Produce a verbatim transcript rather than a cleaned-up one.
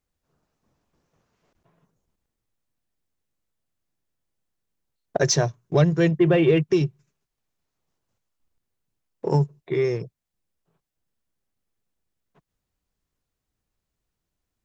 अच्छा, one twenty by eighty. Okay.